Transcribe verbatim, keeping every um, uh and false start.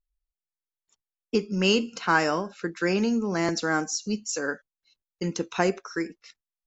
It made tile for draining the lands around Sweetser into Pipe Creek.